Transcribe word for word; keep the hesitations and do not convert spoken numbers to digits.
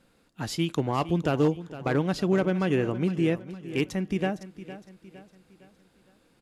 Así como ha apuntado, Barón aseguraba en mayo de dos mil diez que esta entidad